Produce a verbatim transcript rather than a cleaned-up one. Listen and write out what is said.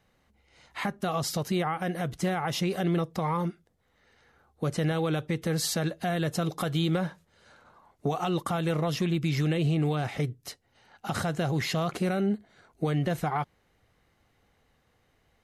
حتى أستطيع أن أبتاع شيئا من الطعام؟ وتناول بيترس الآلة القديمة وألقى للرجل بجنيه واحد، أخذه شاكرا واندفع